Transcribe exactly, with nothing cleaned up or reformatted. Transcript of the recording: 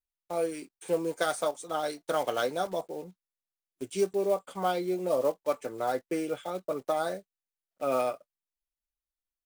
ហើយខ្ញុំមានការសោកស្ដាយត្រង់កន្លែងណាបងប្អូនប្រជាពលរដ្ឋខ្មែរយើងនៅអឺរ៉ុបគាត់ចំណាយពេលហើយប៉ុន្តែអឺ